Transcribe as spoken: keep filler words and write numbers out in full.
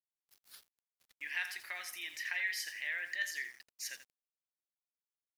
You have to cross the entire Sahara Desert, said